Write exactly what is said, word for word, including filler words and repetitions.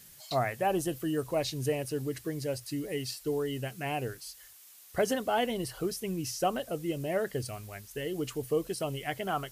All right, that is it for your questions answered, which brings us to a story that matters. President Biden is hosting the Summit of the Americas on Wednesday, which will focus on the economic